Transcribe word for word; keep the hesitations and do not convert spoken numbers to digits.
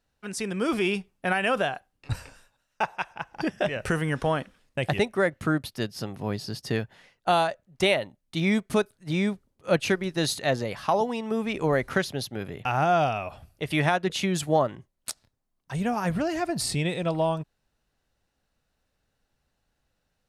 haven't seen the movie, and I know that. Yeah. Proving your point. Thank you. I think Greg Proops did some voices too. Uh, Dan, do you put do you attribute this as a Halloween movie or a Christmas movie? Oh. If you had to choose one. You know, I really haven't seen it in a long